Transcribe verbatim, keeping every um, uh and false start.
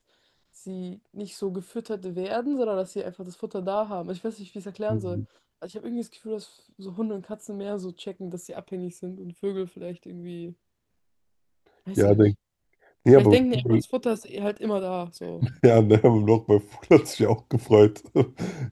sie nicht so gefüttert werden, sondern dass sie einfach das Futter da haben. Ich weiß nicht, wie ich es erklären soll. Mhm. Also ich habe irgendwie das Gefühl, dass so Hunde und Katzen mehr so checken, dass sie abhängig sind und Vögel vielleicht irgendwie, weiß ich Ja, denk, nicht. nee, Vielleicht aber denken die einfach, Vogel, das Futter ist eh halt immer da. So. ja, ne, aber noch bei Vogel hat sich ja auch gefreut.